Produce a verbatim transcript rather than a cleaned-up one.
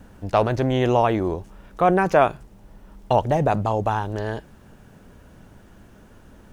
แต่มันจะมีรอยอยู่ก็น่าจะออกได้แบบเบาบางนะ